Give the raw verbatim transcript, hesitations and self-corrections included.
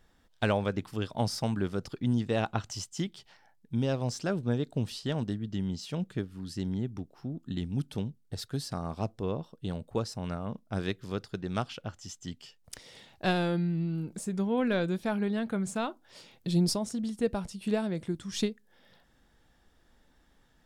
Alors, on va découvrir ensemble votre univers artistique. Mais avant cela, vous m'avez confié en début d'émission que vous aimiez beaucoup les moutons. Est-ce que ça a un rapport, et en quoi ça en a un, avec votre démarche artistique ? euh, C'est drôle de faire le lien comme ça. J'ai une sensibilité particulière avec le toucher.